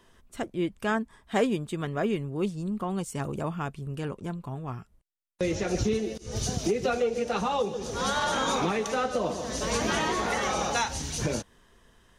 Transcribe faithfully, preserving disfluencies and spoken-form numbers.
七月間喺原住民委員會演講嘅時候，有下邊嘅錄音講話。各位鄉親，你在面記得好，買得多。